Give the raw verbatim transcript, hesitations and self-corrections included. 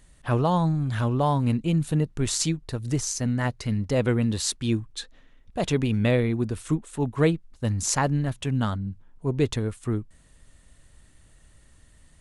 How long, how long in infinite pursuit of this and that endeavour and dispute? Better be merry with the fruitful grape than sadden after none or bitter fruit.